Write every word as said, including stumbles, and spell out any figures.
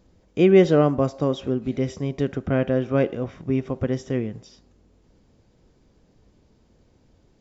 Areas around bus stops will be designated to prioritise right of way for pedestrians